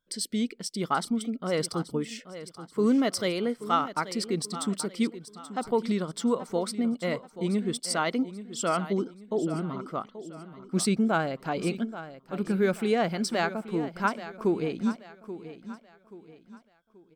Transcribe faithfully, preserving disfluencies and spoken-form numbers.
to Speak af Stig Rasmussen og Astrid Brüsch. Foruden materiale fra Arktisk Instituts arkiv har brugt litteratur og forskning af Inge Høst Seiding, Søren Rud og Ole Marquardt. Musikken var af Kai Engel, og du kan høre flere af hans værker på kai punktum k a i.